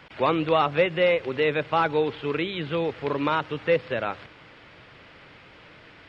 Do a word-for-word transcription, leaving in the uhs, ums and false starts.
Quando a vede o deve fare un sorriso formato tessera.